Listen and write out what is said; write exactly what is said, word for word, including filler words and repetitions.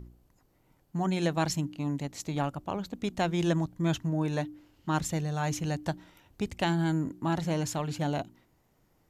monille varsinkin tietysti jalkapallosta pitäville, mutta myös muille marseillelaisille, että pitkäänhän Marseillessa oli siellä